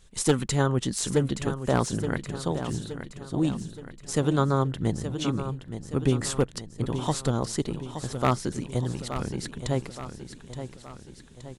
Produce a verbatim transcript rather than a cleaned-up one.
Instead of a town which had surrendered to a thousand American soldiers, we, seven unarmed men and Jimmy, were being swept into a hostile city as fast as the enemy's ponies could take us.